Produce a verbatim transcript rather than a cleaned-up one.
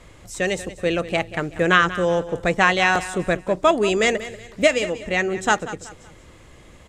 Su quello che è campionato Coppa Italia, Supercoppa Women, vi avevo preannunciato che